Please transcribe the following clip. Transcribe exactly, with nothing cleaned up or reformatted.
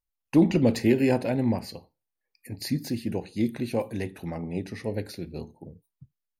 Dunkle Materie hat eine Masse, entzieht sich jedoch jeglicher elektromagnetischer Wechselwirkung.